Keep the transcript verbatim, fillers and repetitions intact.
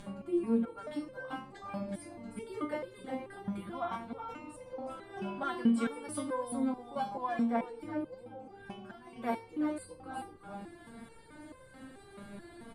っていうのが結構あったんですよ。できるかできないかっていうのはあるんですけど、まあでも自分がそのそのここはこうありたいみたいなのを叶えたいっていうのをすごくある。